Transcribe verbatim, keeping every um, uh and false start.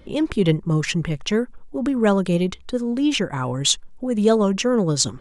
Impudent motion picture will be relegated to the leisure hours with yellow journalism.